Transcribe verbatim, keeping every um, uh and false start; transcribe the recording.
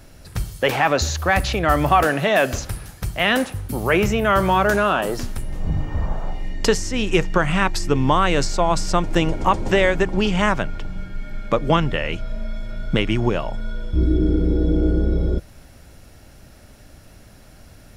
They have us scratching our modern heads and raising our modern eyes to see if perhaps the Maya saw something up there that we haven't, but one day maybe will.